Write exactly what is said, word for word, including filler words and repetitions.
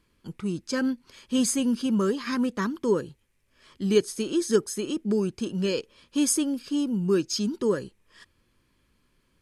Thùy Trâm hy sinh khi mới hai mươi tám tuổi. Liệt sĩ dược sĩ Bùi Thị Nghệ hy sinh khi mười chín tuổi.